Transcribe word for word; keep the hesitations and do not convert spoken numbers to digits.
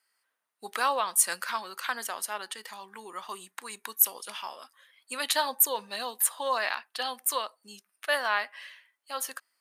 我不要往前看，我就看着脚下的这条路，然后一步一步走就好了。因为这样做没有错呀，这样做你未来要去